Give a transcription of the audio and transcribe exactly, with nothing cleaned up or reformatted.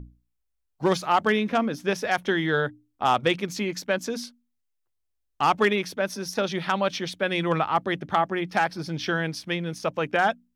Gross operating income is this after your uh, vacancy expenses. Operating expenses tells you how much you're spending in order to operate the property, taxes, insurance, maintenance, stuff like that.